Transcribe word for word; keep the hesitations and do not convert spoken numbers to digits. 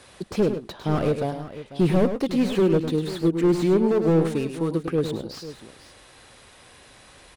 Tent, however, he hoped that his relatives would resume the warfare for the prisoners.